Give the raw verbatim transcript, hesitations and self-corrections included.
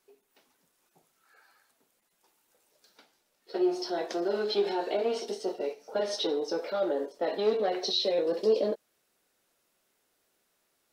Please type below if you have any specific questions or comments that you'd like to share with me and